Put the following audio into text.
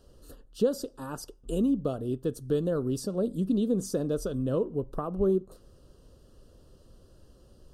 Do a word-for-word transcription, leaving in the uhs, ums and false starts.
Just ask anybody that's been there recently. You can even send us a note. We'll probably